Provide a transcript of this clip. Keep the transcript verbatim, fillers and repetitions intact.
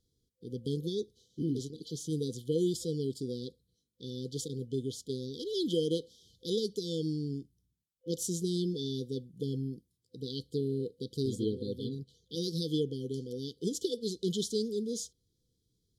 The bunk bed, mm. there's an action scene that's very similar to that, uh, just on a bigger scale, and I enjoyed it. I liked, um, what's his name, uh, the, the, the actor that plays Javier the Bardem. I like Javier Bardem a lot. His character's interesting in this.